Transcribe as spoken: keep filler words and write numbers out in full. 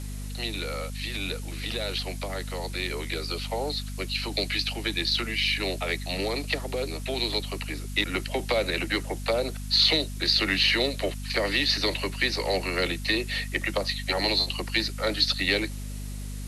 mille villes ou villages ne sont pas raccordés au gaz de France. Donc il faut qu'on puisse trouver des solutions avec moins de carbone pour nos entreprises. Et le propane et le biopropane sont des solutions pour faire vivre ces entreprises en ruralité et plus particulièrement nos entreprises industrielles.